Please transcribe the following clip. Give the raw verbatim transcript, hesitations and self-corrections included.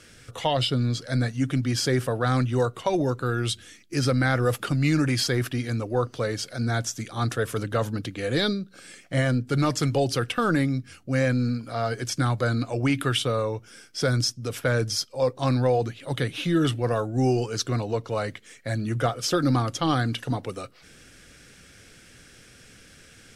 cautions and that you can be safe around your coworkers is a matter of community safety in the workplace, and that's the entree for the government to get in. And the nuts and bolts are turning when uh, it's now been a week or so since the feds unrolled, okay, here's what our rule is going to look like, and you've got a certain amount of time to come up with a